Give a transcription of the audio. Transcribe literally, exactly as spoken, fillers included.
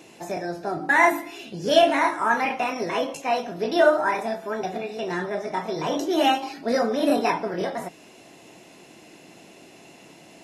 से दोस्तों बस ये था ऑनर टेन लाइट का एक वीडियो, और ऐसे फोन डेफिनेटली नाम की वजह से काफी लाइट भी है। मुझे उम्मीद है कि आपको वीडियो पसंद